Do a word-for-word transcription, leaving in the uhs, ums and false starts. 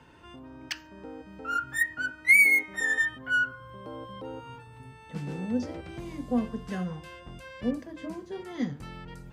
上手ね、こわこちゃん。ほんと上手ね。